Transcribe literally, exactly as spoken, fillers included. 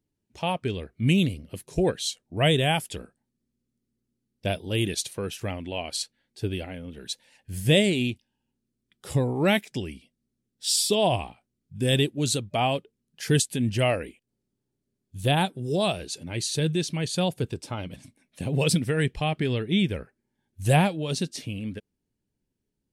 popular, meaning, of course, right after that latest first-round loss to the Islanders. They correctly saw that it was about Tristan Jarry. That was, and I said this myself at the time, and that wasn't very popular either. That was a team that